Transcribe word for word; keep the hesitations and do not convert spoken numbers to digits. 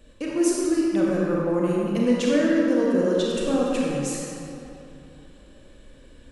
It was a bleak November morning in the dreary little village of Twelve Trees.